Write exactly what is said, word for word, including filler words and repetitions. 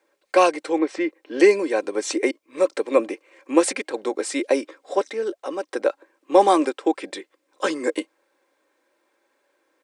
ꯀꯥꯒꯤ ꯊꯣꯡ ꯑꯁꯤ ꯂꯦꯡꯉꯨ ꯌꯥꯗꯕꯁꯤ ꯑꯩ ꯉꯛꯇꯕ ꯉꯝꯗꯦ꯫ ꯃꯁꯤꯒꯤ ꯊꯧꯗꯣꯛ ꯑꯁꯤ ꯑꯩ ꯍꯣꯇꯦꯜ ꯑꯃꯠꯇꯗ ꯃꯃꯥꯡꯗ ꯊꯣꯛꯈꯤꯗ꯭ꯔꯤ꯫ ꯑꯩ ꯉꯛꯏ!